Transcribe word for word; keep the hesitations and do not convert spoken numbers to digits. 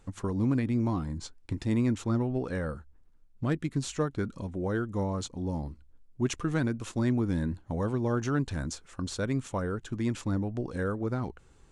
for illuminating mines containing inflammable air might be constructed of wire gauze alone, which prevented the flame within, however large or intense, from setting fire to the inflammable air without.